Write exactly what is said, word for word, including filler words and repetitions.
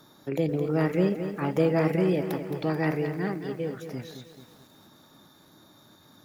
Alde neurgarri, aldegarri eta puntuagarriena nire ustez.